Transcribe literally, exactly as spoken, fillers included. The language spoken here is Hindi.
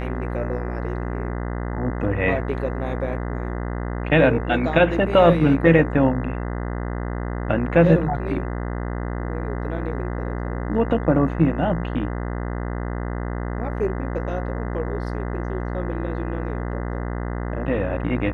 टाइम निकालो हमारे लिए, वो तो है, पार्टी करना है, बैठना है। खैर अनका से तो आप मिलते रहते होंगे, अनका से उतनी उतना नहीं मिलता रहता। वो तो पड़ोसी है ना आपकी। हाँ फिर भी बता तो पड़ोसी, फिर भी उतना मिलना जुलना नहीं हो पाता। अरे यार ये